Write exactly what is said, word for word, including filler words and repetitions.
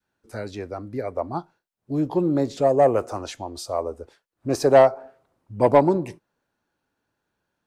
tercih eden bir adama uygun mecralarla tanışmamı sağladı. Mesela babamın